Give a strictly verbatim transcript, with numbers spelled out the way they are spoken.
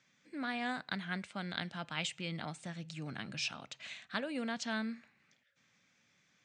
Meyer anhand von ein paar Beispielen aus der Region angeschaut. Hallo Jonathan.